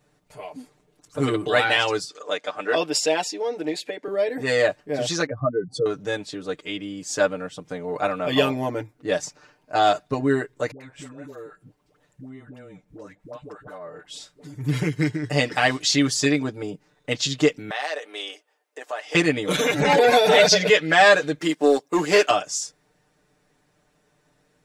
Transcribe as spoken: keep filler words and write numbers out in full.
Oh. Who right now is like one hundred. Oh, the sassy one, the newspaper writer? Yeah, yeah. yeah. So she's like one hundred. So then she was like eighty-seven or something, or I don't know. A young woman. Yes. Uh, but we were like, I just remember we were doing like bumper cars. and I, she was sitting with me, and she'd get mad at me if I hit anyone. And she'd get mad at the people who hit us.